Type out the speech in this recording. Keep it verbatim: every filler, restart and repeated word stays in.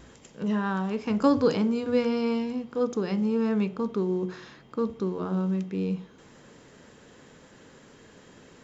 ya you can go to anywhere go to anywhere may go to go to uh maybe